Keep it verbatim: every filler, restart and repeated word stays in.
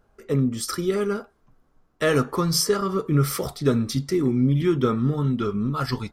Industrielle, elle conserve une forte identité au milieu d'un monde majoritairement